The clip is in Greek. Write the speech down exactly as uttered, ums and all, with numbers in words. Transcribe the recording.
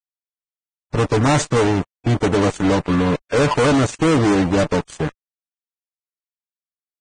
«Πρωτομάστορη», είπε το Βασιλόπουλο, «έχω ένα σχέδιο για απόψε».